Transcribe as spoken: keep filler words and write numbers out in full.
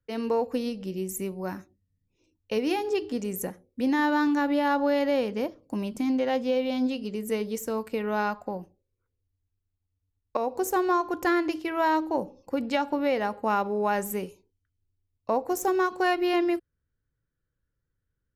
Esemba okuyigirizibwa. Ebyenjigiriza binaabanga bya bwereere ku mitendera gy'ebyenjigiriza egisookerwako. Okusoma okutandikirwako kujja kubeera kwa buwaze. Okusoma kw'ebyemikono